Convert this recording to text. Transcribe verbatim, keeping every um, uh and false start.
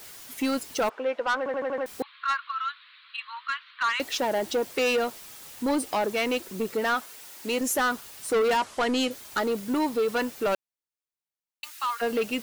fuse chocolate वांगडा उपकार करून इवोकस काळे क्षाराचे पेय, मूज ऑर्गेनिक भिकणा, मिरसांग, सोया पनीर आणि ब्लू वेवन फ्लोर पावडर लेगीत